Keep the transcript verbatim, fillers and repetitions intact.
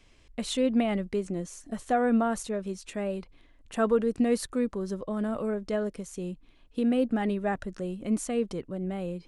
A shrewd man of business, a thorough master of his trade, troubled with no scruples of honour or of delicacy, he made money rapidly and saved it when made.